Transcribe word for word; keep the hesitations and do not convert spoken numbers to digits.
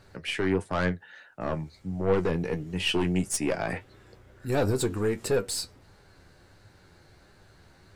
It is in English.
I'm sure you'll find um, more than initially meets the eye. Yeah, those are great tips.